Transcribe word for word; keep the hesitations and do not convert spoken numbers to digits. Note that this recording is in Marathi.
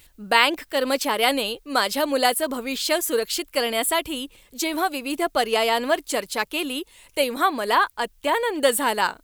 बँक कर्मचाऱ्याने माझ्या मुलाचं भविष्य सुरक्षित करण्यासाठी जेव्हा विविध पर्यायांवर चर्चा केली तेव्हा मला अत्यानंद झाला.